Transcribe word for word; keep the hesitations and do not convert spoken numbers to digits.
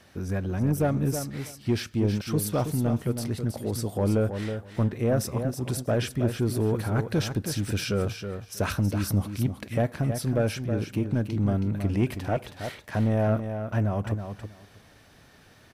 sehr langsam ist. Hier spielen Schusswaffen dann plötzlich eine große Rolle und er ist auch ein gutes Beispiel für so charakterspezifische Sachen, die es noch gibt. Er kann zum Beispiel Gegner, die man gelegt hat, kann er eine Auto